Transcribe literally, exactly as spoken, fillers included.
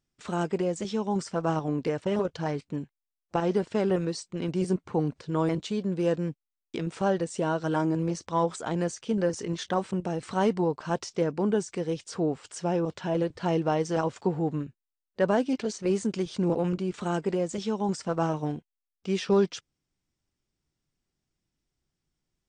Frage der Sicherungsverwahrung der Verurteilten. Beide Fälle müssten in diesem Punkt neu entschieden werden. Im Fall des jahrelangen Missbrauchs eines Kindes in Staufen bei Freiburg hat der Bundesgerichtshof zwei Urteile teilweise aufgehoben. Dabei geht es wesentlich nur um die Frage der Sicherungsverwahrung. Die Schuld